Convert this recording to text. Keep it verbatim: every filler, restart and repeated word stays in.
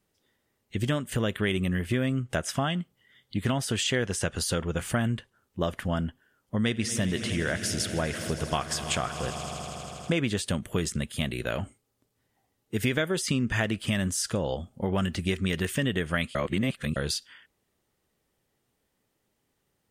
If you don't feel like rating and reviewing, that's fine. You can also share this episode with a friend, loved one, or maybe send it to your ex's wife with a box of chocolate. Maybe just don't poison the candy, though. If you've ever seen Paddy Cannon's Skull, or wanted to give me a definitive ranking of the stars,